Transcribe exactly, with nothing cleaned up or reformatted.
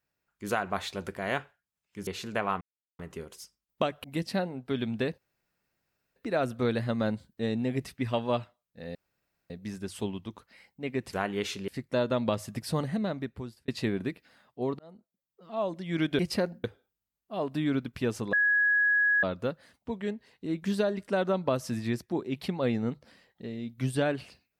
Güzel başladık aya. Yeşil devam ediyoruz. Bak geçen bölümde biraz böyle hemen e, negatif bir hava e, biz de soluduk. Negatif Güzel yeşil fikirlerden bahsettik. Sonra hemen bir pozitife çevirdik. Oradan aldı yürüdü. Geçen aldı yürüdü piyasalarda. Bugün e, güzelliklerden bahsedeceğiz. Bu Ekim ayının e, güzel